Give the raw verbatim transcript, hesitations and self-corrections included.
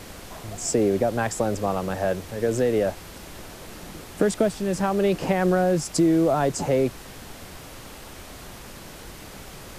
Let's see, we got Max Lensmont on my head. There goes Zadia. First question is, how many cameras do I take